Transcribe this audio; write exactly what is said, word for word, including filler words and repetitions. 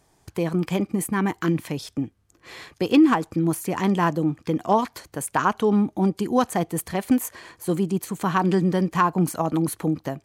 deren Kenntnisnahme anfechten. Beinhalten muss die Einladung den Ort, das Datum und die Uhrzeit des Treffens sowie die zu verhandelnden Tagungsordnungspunkte.